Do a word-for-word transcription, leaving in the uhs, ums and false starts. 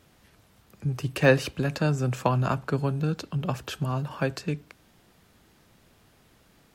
Die Kelchblätter sind vorne abgerundet und oft schmalhäutig.